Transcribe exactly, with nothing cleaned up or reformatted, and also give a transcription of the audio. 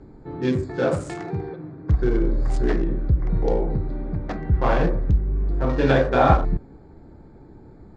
It's just two, three, four, five, something like that.